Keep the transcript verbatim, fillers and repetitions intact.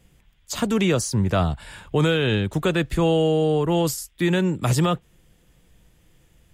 차두리였습니다. 오늘 국가대표로 뛰는 마지막